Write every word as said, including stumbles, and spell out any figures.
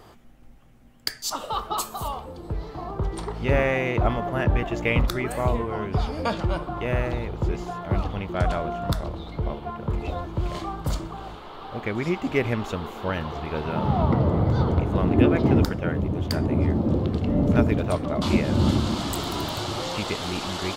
Yay, I'm a plant bitch. Just gained three followers. Yay, what's this? Earned twenty-five dollars from followers. Okay, we need to get him some friends because um, he's lonely. Go back to the fraternity. There's nothing here. There's nothing to talk about. Yeah. Keep it meet and greet.